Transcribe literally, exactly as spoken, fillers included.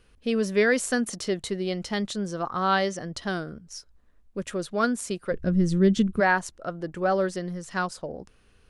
He was very sensitive to the intentions of eyes and tones, which was one secret of his rigid grasp of the dwellers in his household.